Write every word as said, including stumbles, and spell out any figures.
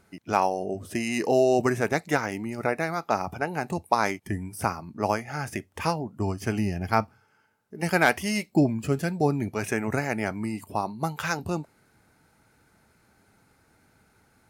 เหล่า ซี อี โอ บริษัทยักษ์ใหญ่มีรายได้มากกว่าพนักงานทั่วไปถึงสามร้อยห้าสิบเท่าโดยเฉลี่ยนะครับในขณะที่กลุ่มชนชั้นบน หนึ่งเปอร์เซ็นต์ แรกเนี่ยมีความมั่งคั่งเพิ่ม